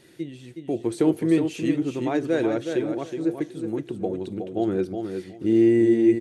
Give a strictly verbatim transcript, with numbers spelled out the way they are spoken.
Pô, por ser um filme antigo e tudo mais, velho, eu achei, eu achei os efeitos muito bons, muito bom mesmo. E